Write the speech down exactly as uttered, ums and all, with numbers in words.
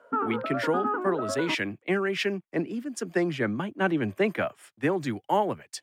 weed control, fertilization, aeration, and even some things you might not even think of. They'll do all of it.